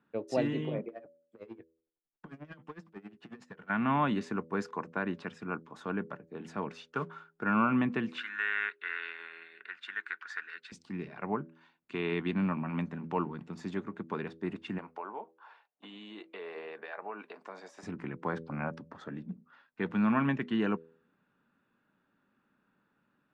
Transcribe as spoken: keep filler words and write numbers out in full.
Pero, ¿cuál tipo Sí. debería de pedir? Pues mira, puedes pedir chile serrano y ese lo puedes cortar y echárselo al pozole para que dé el saborcito, pero normalmente el chile, eh, el chile que pues se le echa es chile de árbol, que viene normalmente en polvo. Entonces yo creo que podrías pedir chile en polvo y eh, de árbol, entonces este es el que le puedes poner a tu pozolito. Que pues normalmente aquí ya lo